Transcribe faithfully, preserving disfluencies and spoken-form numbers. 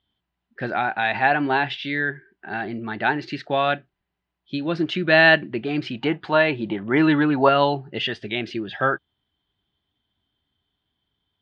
because I, I had him last year uh, in my Dynasty squad. He wasn't too bad. The games he did play, he did really, really well. It's just the games he was hurt.